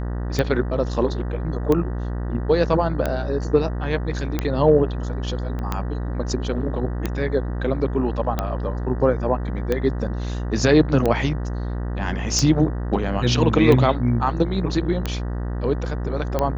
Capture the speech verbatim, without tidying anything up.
يسافر البلد خلاص والكلام ده كله. وهي طبعا بقى قالت له لا يا ابني خليك هنا اهوت وخليك شغال مع ابوك وما تسيبش ابوك، ابوك محتاجك والكلام ده كله. طبعا دكتور برعي طبعا كان متضايق جدا، ازاي ابنه الوحيد يعني هيسيبه ويعني شغله كله كان عامله مين وسيبه يمشي. لو انت خدت بالك طبعا